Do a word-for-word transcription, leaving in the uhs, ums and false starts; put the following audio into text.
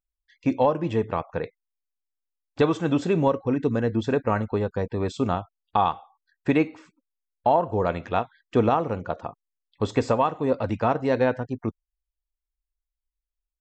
कि और भी जय प्राप्त करे। जब उसने दूसरी मोहर खोली तो मैंने दूसरे प्राणी को यह कहते हुए सुना, आ। फिर एक और घोड़ा निकला जो लाल रंग का था। उसके सवार को यह अधिकार दिया गया था कि